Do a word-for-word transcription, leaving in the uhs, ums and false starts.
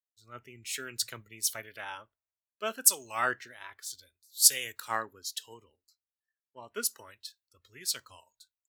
and let the insurance companies fight it out. But if it's a larger accident, say a car was totaled, well, at this point, the police are called.